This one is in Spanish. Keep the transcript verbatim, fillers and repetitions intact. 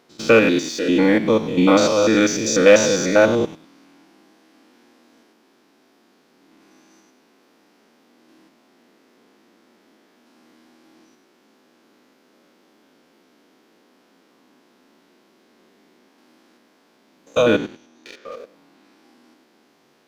el seguimiento y más fácil si se ve sesgado. El